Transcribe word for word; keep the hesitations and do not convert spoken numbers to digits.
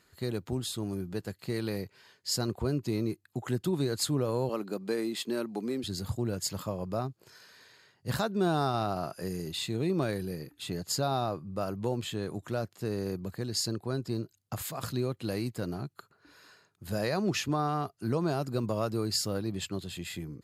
כלא פולסום מבית הכלא סן קוונטין, הוקלטו ויצאו לאור על גבי שני אלבומים שזכו להצלחה רבה. אחד מהשירים האלה שיצא באלבום שהוקלט בכלא סן קוונטין, הפך להיות להיט ענק, והיה מושמע לא מעט גם ברדיו הישראלי בשנות ה-שישים.